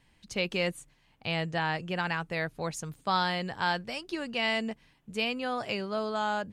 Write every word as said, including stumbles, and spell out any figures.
tickets and uh, get on out there for some fun. Uh, thank you again, Daniel Elola.